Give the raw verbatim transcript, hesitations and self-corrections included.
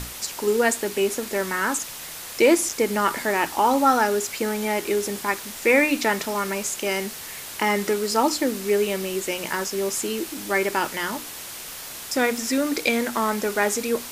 glue as the base of their mask. This did not hurt at all while I was peeling it. It was in fact very gentle on my skin, and the results are really amazing, as you'll see right about now. So I've zoomed in on the residue